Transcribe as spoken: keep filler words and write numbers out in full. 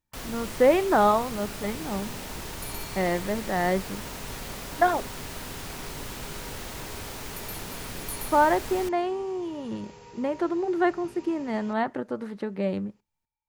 Não sei não, não sei não. É verdade. Não, fora que nem nem todo mundo vai conseguir, né? Não é pra todo videogame.